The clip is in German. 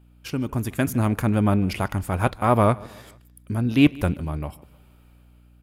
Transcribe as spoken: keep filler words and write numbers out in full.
schlimme Konsequenzen haben kann, wenn man einen Schlaganfall hat, aber man lebt dann immer noch.